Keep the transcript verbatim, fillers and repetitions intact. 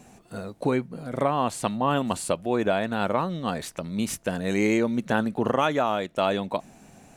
kun ei raassa maailmassa voida enää rangaista mistään, eli ei ole mitään niin kuin rajaitaa, jonka